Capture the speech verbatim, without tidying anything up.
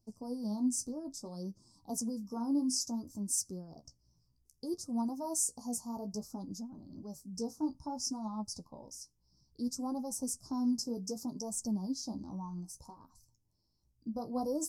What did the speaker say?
physically and spiritually as we've grown in strength and spirit. Each one of us has had a different journey with different personal obstacles. Each one of us has come to a different destination along this path. But what is